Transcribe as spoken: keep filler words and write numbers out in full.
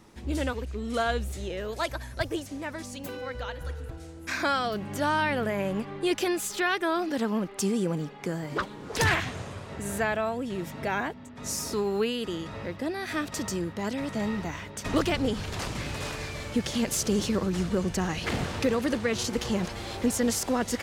No, no, no, like, loves you. Like, like he's never seen you before. God, it's like he's... Oh, darling. You can struggle, but it won't do you any good. Is that all you've got? Sweetie, you're gonna have to do better than that. Look at me. You can't stay here or you will die. Get over the bridge to the camp and send a squad to